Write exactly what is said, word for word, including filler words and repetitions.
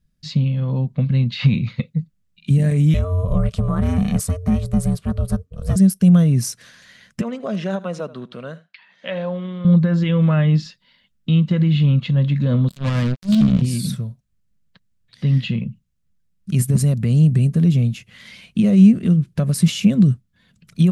Sim, eu compreendi. E aí, o o Rick and Morty é essa ideia de desenhos pra adultos. Os desenhos têm mais... Tem um linguajar mais adulto, né? É um desenho mais inteligente, né? Digamos, mais que... Isso. Entendi. Esse desenho é bem, bem inteligente. E aí, eu tava assistindo...